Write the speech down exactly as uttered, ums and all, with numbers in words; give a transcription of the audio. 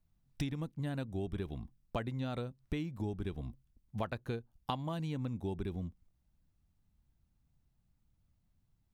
തിരുമജ്ഞാന ഗോപുരവും പടിഞ്ഞാറ് പേയ് ഗോപുരവും വടക്ക് അമ്മാനിയമ്മൻ ഗോപുരവും